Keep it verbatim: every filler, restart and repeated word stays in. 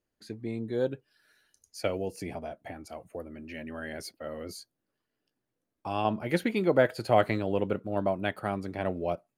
of being good. So we'll see how that pans out for them in January, I suppose. Um, I guess we can go back to talking a little bit more about Necrons and kind of what